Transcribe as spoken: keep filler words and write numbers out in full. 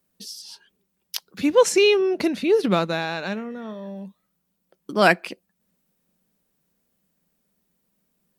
People seem confused about that. I don't know. Look,